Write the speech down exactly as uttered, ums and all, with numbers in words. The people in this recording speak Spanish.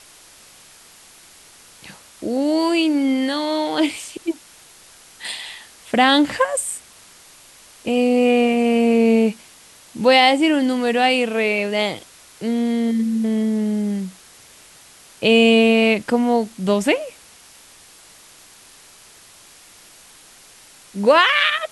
Uy, no. ¿Franjas? Eh, voy a decir un número ahí re... Mm, eh, ¿como doce? ¿What?